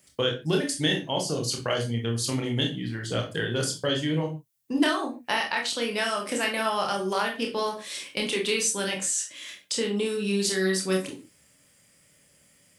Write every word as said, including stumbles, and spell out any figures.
But Linux Mint also surprised me. There were so many Mint users out there. Did that surprise you at all? No, actually, no, because I know a lot of people introduce Linux to new users with